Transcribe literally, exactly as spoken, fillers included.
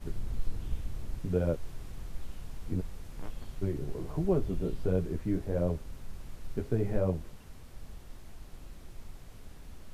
that, you know, who was it that said if you have, if they have